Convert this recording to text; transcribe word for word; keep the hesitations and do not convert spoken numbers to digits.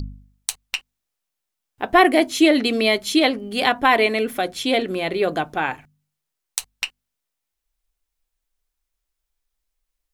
apar gachiel di mia achiel gi apar en eluf achiel mia ariyo gapar.